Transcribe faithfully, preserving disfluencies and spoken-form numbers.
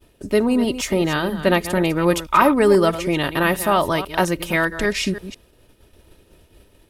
then we meet Trina, the next door neighbor, which I really love Trina, and I felt like as a character, she